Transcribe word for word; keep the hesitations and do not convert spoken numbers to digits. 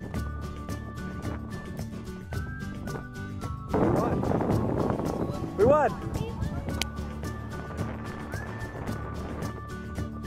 We won!